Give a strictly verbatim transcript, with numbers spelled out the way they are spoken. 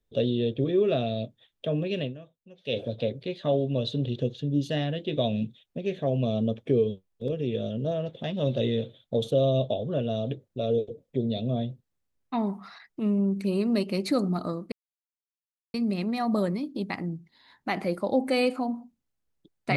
Tại vì chủ yếu là trong mấy cái này nó nó kẹt là kẹt cái khâu mà xin thị thực, xin visa đó, chứ còn mấy cái khâu mà nộp trường nữa thì ờ, nó nó thoáng hơn, tại vì hồ sơ ổn là là là được trường nhận rồi. Ồ, ừm, thế mấy cái trường mà ở bên mé Melbourne ấy thì bạn bạn thấy có ok không?